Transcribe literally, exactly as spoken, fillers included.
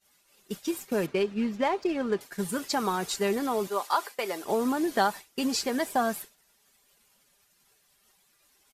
İkizköy'de yüzlerce yıllık kızılçam ağaçlarının olduğu Akbelen Ormanı da genişleme sahası